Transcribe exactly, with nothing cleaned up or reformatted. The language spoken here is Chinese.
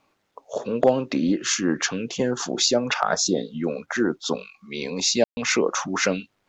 弘光迪是承天府香茶县永治总明乡社出生。